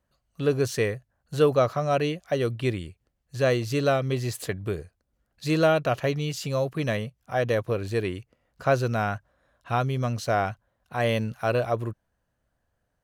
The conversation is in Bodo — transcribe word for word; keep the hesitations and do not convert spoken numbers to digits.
लोगोसे जौगाखांआरि आय'गगिरि जाय जिला मेजिसट्रेटबो, जिला दाथायनि सिङाव फैनाय आयदाफोर जेरै खाजोना, हा-मिमांसा, आयेन आरो आब्रुथि।